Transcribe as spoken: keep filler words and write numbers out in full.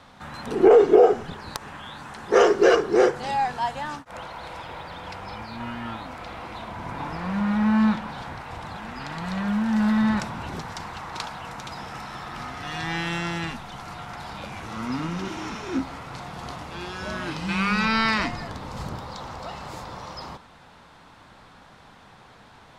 There, lie down.